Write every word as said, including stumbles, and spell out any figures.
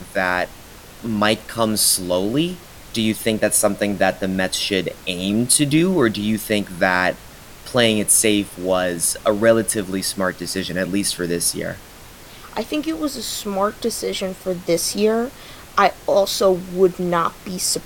that might come slowly? Do you think that's something that the Mets should aim to do, or do you think that playing it safe was a relatively smart decision, at least for this year? I think it was a smart decision for this year. I also would not be surprised